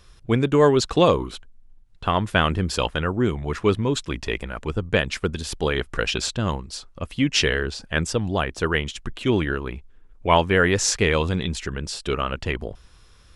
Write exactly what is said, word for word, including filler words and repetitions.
When the door was closed, Tom found himself in a room which was mostly taken up with a bench for the display of precious stones, a few chairs, and some lights arranged peculiarly, while various scales and instruments stood on a table.